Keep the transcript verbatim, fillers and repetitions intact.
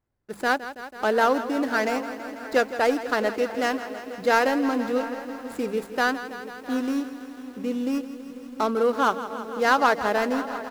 अलाउद्दीन हाणें चगताई खानातेंतल्यान जारन मंजूर, सिविस्तान, किली, दिल्ली, अमरोहा ह्या वाठारांनी